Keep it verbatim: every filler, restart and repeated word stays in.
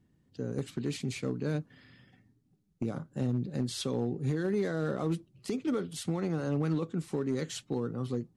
uh, expedition showed. Uh, yeah, and and so here they are. I was thinking about it this morning, and I went looking for the export, and I was like,